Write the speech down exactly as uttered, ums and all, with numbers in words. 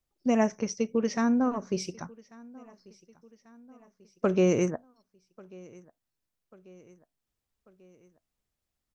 de las que estoy cursando física. Porque,